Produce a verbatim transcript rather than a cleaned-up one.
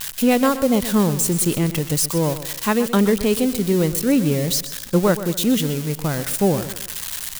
He had not been at home since he entered the school, having undertaken to do in three years the work which usually required four.